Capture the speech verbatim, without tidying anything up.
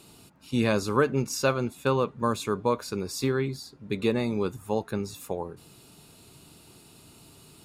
He has written seven Philip Mercer books in the series, beginning with Vulcan's Ford.